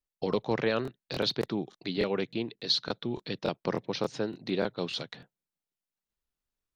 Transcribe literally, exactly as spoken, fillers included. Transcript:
Orokorrean, errespetu gehiagorekin eskatu eta proposatzen dira gauzak.